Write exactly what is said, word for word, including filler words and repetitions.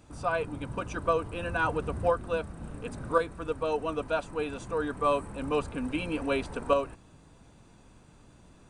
Site, we can put your boat in and out with the forklift. It's great for the boat, one of the best ways to store your boat and most convenient ways to boat.